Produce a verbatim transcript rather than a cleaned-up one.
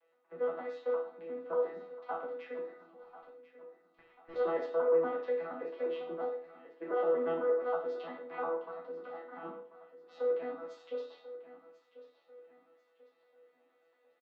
The nice spot, me and fell in at the top of the tree. This nice spot, we might have taken on vacation, but we were all remember without this giant power plant in the background. So again, let's just